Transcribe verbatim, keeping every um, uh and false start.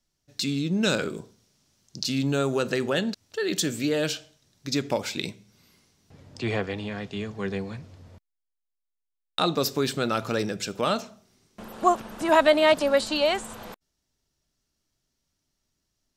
Do you know? Do you know where they went? Czyli czy wiesz, gdzie poszli? Do you have any idea where they went? Albo spójrzmy na kolejny przykład. Well, do you have any idea where she is?